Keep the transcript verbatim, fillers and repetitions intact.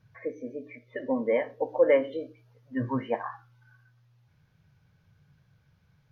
fait ses études secondaires au collège jésuite de Vaugirard.